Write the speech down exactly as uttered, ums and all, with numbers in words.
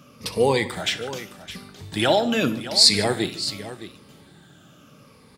Toy Crusher. The all-new C R V.